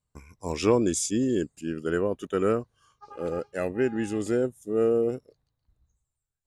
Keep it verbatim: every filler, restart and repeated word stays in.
en jaune ici. Et puis vous allez voir tout à l'heure, euh, Hervé Louis-Joseph, euh,